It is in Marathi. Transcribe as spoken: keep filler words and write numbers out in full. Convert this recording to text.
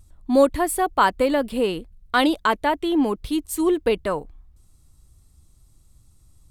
मोठसं पातेलं घे आणि आता ती मोठी चूल पेटव.